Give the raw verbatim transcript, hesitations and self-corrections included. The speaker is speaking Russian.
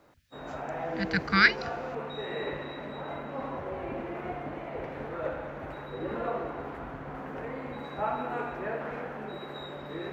Это кайф?